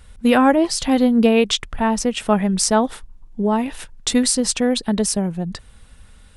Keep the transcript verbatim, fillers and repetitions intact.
The artist had engaged passage for himself, wife, two sisters, and a servant.